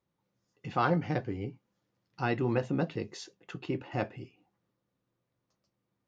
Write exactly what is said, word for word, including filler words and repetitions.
If I'm happy, I do mathematics to keep happy.